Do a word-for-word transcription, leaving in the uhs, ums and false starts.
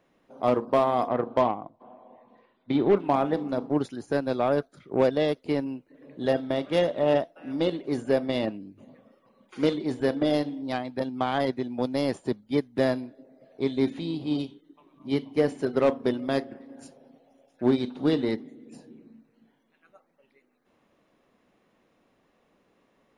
أربعة أربعة بيقول معلمنا بولس لسان العطر: ولكن لما جاء ملء الزمان. ملء الزمان يعني ده الميعاد المناسب جدا اللي فيه يتجسد رب المجد ويتولد.